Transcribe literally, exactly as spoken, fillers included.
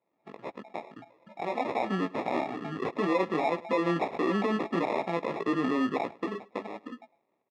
Ist die Work-Life-Balance für unseren Arbeit auf Ihnen Gleichgewicht geraten?